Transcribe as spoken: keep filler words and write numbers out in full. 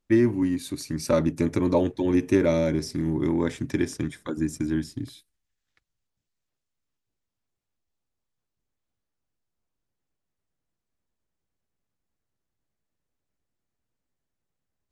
escrevo isso, assim, sabe? Tentando dar um tom literário, assim, eu, eu acho interessante fazer esse exercício.